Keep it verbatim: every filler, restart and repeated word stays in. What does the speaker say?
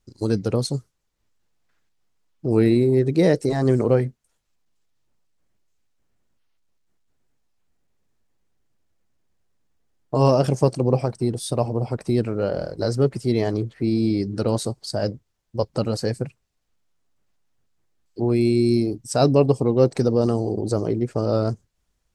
مود الدراسة. ورجعت يعني من قريب. اه اخر فترة بروحها كتير الصراحة، بروحها كتير آه، لأسباب كتير يعني. في الدراسة ساعات بضطر اسافر، وساعات برضه خروجات كده بقى انا وزمايلي، فبنروح